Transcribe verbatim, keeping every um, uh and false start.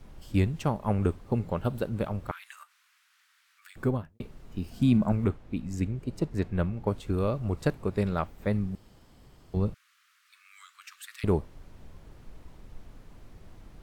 khiến cho ong đực không còn hấp dẫn với ong cái nữa. Về cơ bản ấy, thì khi mà ong đực bị dính cái chất diệt nấm có chứa một chất có tên là phenbutyl, mùi của chúng sẽ thay đổi.